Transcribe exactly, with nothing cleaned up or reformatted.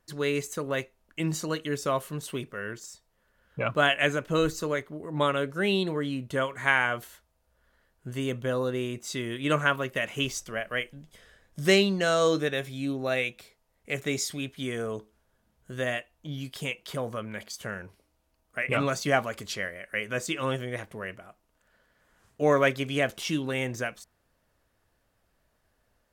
ways to like insulate yourself from sweepers. Yeah. But as opposed to like mono green where you don't have the ability to, you don't have like that haste threat, right? They know that if you like, if they sweep you, that you can't kill them next turn, right? Yeah. Unless you have like a chariot, right? That's the only thing they have to worry about. Or like if you have two lands up.